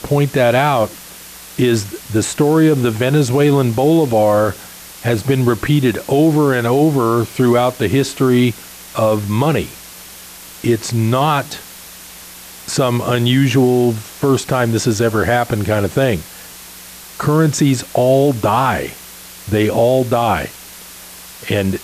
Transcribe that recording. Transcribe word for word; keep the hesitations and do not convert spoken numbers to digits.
point that out is the story of the Venezuelan bolivar has been repeated over and over throughout the history of money. It's not some unusual first time this has ever happened kind of thing. Currencies all die. They all die. And